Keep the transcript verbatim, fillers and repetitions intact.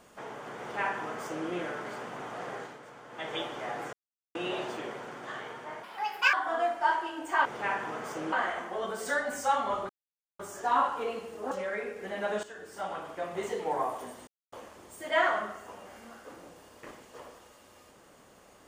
Cat looks in the mirror. I hate cats. Me too. Stop motherfucking tongue. Cat looks in the mirror. Well, if a certain someone would stop getting Terry, then another certain someone could come visit more often. Sit down.